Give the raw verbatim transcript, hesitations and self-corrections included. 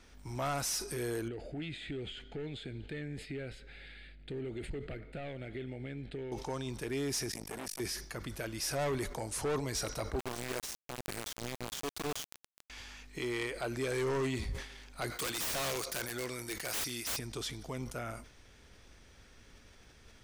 más eh, los juicios con sentencias, todo lo que fue pactado en aquel momento con intereses, intereses capitalizables, conformes hasta pocos días antes de asumir nosotros, eh, al día de hoy actualizado está en el orden de casi ciento cincuenta